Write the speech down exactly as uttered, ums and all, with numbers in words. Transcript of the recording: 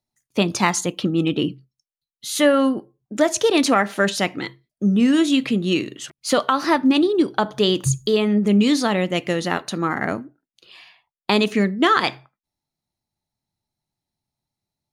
fantastic community. So let's get into our first segment, news you can use. So I'll have many new updates in the newsletter that goes out tomorrow. And if you're not